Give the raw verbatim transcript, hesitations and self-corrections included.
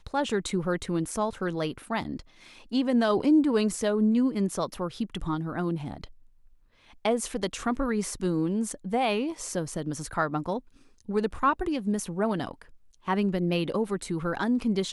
pleasure to her to insult her late friend, even though in doing so new insults were heaped upon her own head. As for the trumpery spoons, they, so said Missus Carbuncle, were the property of Miss Roanoke, having been made over to her unconditionally